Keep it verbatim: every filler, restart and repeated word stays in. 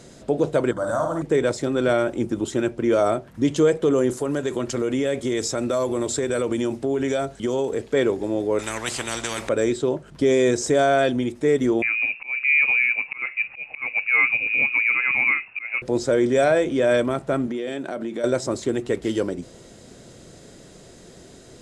Poco está preparado para la integración de las instituciones privadas. Dicho esto, los informes de Contraloría que se han dado a conocer a la opinión pública, yo espero, como gobernador regional de Valparaíso, que sea el ministerio responsabilidades y además también aplicar las sanciones que aquello amerita.